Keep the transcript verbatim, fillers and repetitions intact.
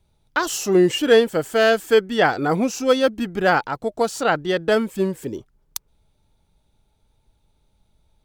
aso nhwiren fɛfɛɛfɛ bi a n'ahosuo yɛ bibire a akokɔ sradeɛ da mfimfini.